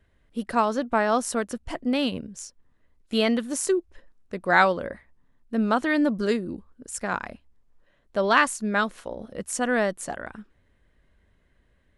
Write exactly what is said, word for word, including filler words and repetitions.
He calls it by all sorts of pet names. The end of the soup, the growler, the mother in the blue, the sky, the last mouthful, et cetera, et cetera.